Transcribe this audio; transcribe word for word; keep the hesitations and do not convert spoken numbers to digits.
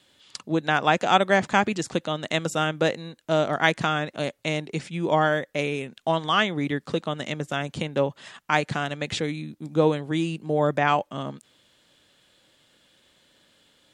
would not like an autographed copy, just click on the Amazon button uh, or icon. Uh, and if you are a, an online reader, click on the Amazon Kindle icon and make sure you go and read more about um,